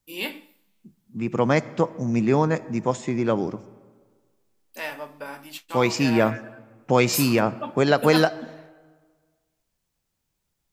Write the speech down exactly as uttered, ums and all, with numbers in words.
Sì? Vi prometto un milione di posti di lavoro. Eh, vabbè, diciamo che... Poesia, poesia, quella, quella,